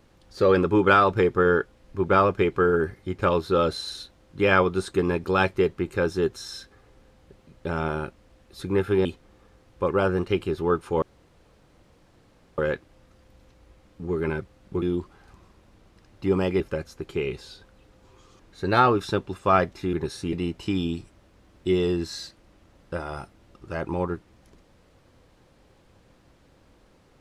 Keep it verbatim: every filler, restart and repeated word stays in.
So in the Bubadala paper, Bubadala paper, he tells us, yeah, we're just going to neglect it because it's uh, significant, but rather than take his word for it, we're going to do d omega if that's the case. So now we've simplified to, to see dt is uh, that motor